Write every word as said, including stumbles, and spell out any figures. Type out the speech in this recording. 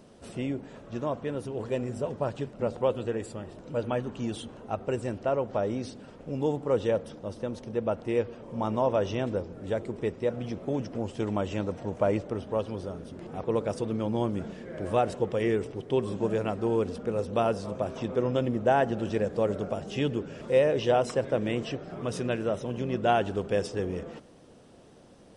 de não apenas organizar o partido para as próximas eleições, mas mais do que isso, apresentar ao país um novo projeto. Nós temos que debater uma nova agenda, já que o P T abdicou de construir uma agenda para o país para os próximos anos. A colocação do meu nome por vários companheiros, por todos os governadores, pelas bases do partido, pela unanimidade dos diretórios do partido, é já certamente uma sinalização de unidade do P S D B.